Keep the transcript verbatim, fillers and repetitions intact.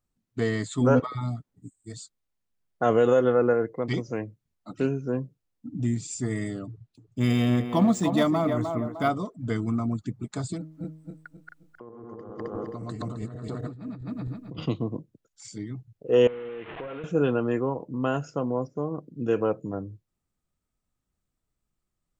de Da- Zumba y eso. a ver, dale, dale, a ver ¿Sí? cuántos hay. Ok. Sí, sí, sí. Dice, eh, ¿cómo se llama el resultado de una multiplicación? Ok, correcto. Sí. Eh, ¿cuál es el enemigo más famoso de Batman?